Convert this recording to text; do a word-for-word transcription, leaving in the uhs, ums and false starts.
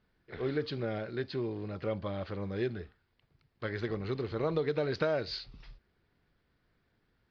Hoy le he hecho una, le he hecho una trampa a Fernando Allende, para que esté con nosotros. Fernando, ¿qué tal estás?